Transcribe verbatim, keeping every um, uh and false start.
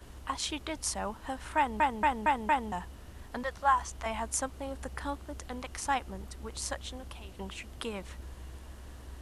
As she did so, her friend, friend, friend, friend, friend, and at last they had something of the comfort and excitement which such an occasion should give.